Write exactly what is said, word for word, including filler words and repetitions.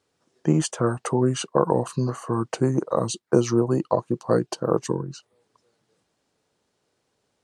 These territories are often referred to as Israeli occupied territories.